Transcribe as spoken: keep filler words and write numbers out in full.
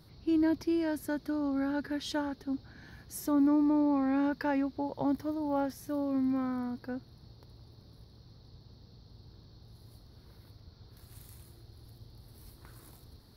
Hinatia sato ragashato. Sonomora kayopo ontolua sormaka.